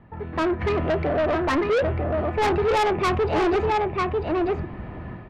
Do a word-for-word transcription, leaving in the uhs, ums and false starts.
thumbprint looked a little funky, so I took it out of the package and I just got a package and I just